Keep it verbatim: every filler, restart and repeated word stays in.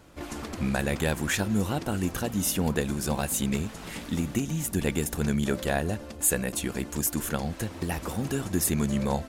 Malaga vous charmera par les traditions andalouses enracinées, les délices de la gastronomie locale, sa nature époustouflante, la grandeur de ses monuments